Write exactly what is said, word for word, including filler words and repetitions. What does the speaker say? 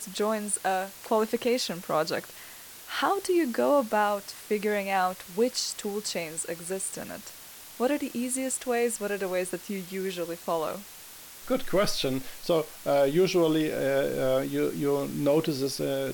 joins a qualification project. How do you go about figuring out which tool chains exist in it? What are the easiest ways? What are the ways that you usually follow? Good question. So uh, usually uh, uh, you, you notice this uh,